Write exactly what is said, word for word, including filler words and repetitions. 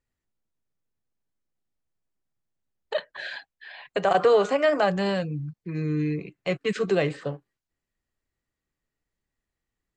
나도 생각나는 그 에피소드가 있어.